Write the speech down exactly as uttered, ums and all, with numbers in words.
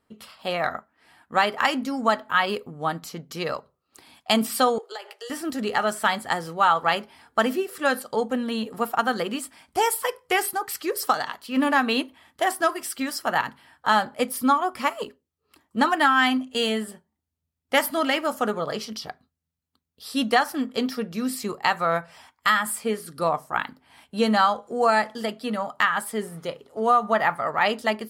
care, right? I do what I want to do. And so, like, listen to the other signs as well, right? But if he flirts openly with other ladies, there's like, there's no excuse for that. You know what I mean? There's no excuse for that. Um, it's not okay. Number nine is there's no label for the relationship. He doesn't introduce you ever as his girlfriend, you know, or like, you know, as his date or whatever, right? Like, it's